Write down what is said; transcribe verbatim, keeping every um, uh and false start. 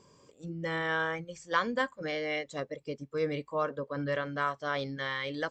In, eh, in Islanda, come, cioè, perché tipo io mi ricordo quando ero andata in, in